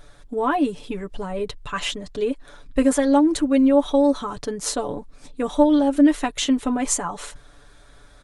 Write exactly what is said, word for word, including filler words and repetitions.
"Why?" he replied, passionately. "Because I long to win your whole heart and soul, your whole love and affection for myself."